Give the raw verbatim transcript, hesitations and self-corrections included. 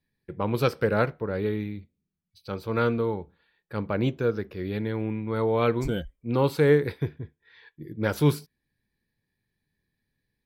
Vamos a esperar, por ahí están sonando campanitas de que viene un nuevo álbum. Sí. No sé, me asusta.